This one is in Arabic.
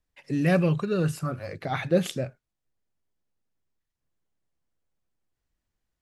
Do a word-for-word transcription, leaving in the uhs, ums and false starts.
اللعبة وكده بس ما- كأحداث لا.